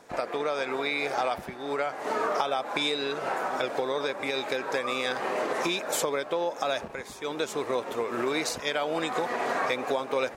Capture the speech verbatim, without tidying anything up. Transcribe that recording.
La estatura de Luis, a la figura, a la piel, al color de piel que él tenía y sobre todo a la expresión de su rostro. Luis era único en cuanto a la